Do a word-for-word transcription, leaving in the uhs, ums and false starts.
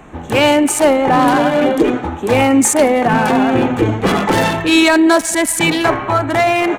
¿Quién será? ¿Quién será? Y yo no sé si lo podré